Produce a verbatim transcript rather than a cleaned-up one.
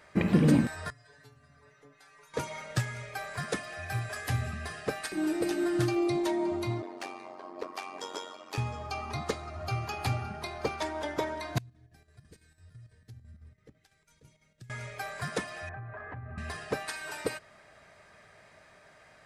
Gini.